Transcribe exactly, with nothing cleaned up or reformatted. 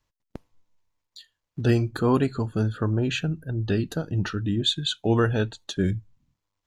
The encoding of information and data introduces overhead too.